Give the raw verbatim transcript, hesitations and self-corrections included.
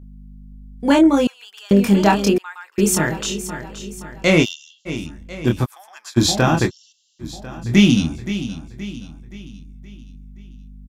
When will you begin conducting research? A. The performance has started. B.